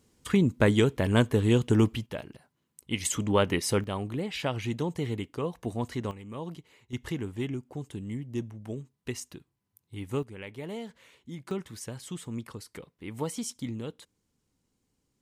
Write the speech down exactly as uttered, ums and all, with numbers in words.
construit une paillote à l'intérieur de l'hôpital. Il soudoie des soldats anglais chargés d'enterrer les corps pour entrer dans les morgues et prélever le contenu des boubons pesteux. Et vogue la galère, il colle tout ça sous son microscope. Et voici ce qu'il note.